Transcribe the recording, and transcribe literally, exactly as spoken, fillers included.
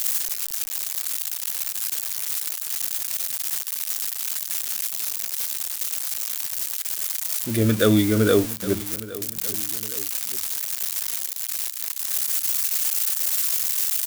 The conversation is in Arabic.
جامد قوي، جامد قوي بجد.